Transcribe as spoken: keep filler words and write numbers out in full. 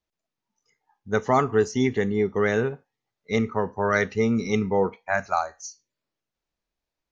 The front received a new grille, incorporating inboard headlights.